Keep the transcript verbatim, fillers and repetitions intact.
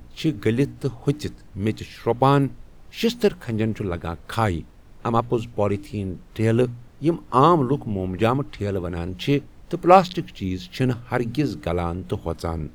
چھِ گٔلِتھ تہٕ ہۄژِتھ میٚژِ شرٛوپان، شِشتٕر کھنجن چھُ لگان کھَے، اَماپوٚز پالیٖتھیٖن ٹھیلہٕ یِم عام لُکھ مومجامہٕ ٹھیلہٕ ونان چھِ تہٕ پلاسٹِک چیٖز چھِنہٕ ہرگِز گلان تہٕ ہۄژان۔